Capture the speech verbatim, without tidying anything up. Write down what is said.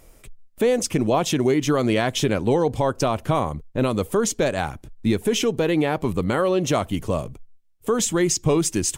Fans can watch and wager on the action at Laurel Park dot com and on the First Bet app, the official betting app of the Maryland Jockey Club. First race post is